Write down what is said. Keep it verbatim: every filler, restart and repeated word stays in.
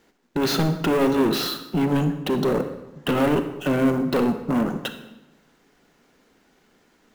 Listen to others, even to the dull and the ignorant.